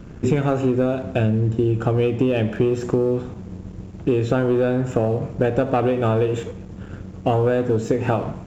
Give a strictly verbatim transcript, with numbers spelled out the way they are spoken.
Teaching hospital and the community and preschool is one reason for better public knowledge on where to seek help.